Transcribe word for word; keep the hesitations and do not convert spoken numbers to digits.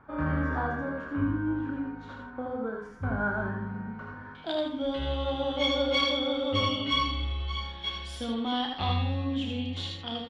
As the trees reach for the sun above, so my arms reach out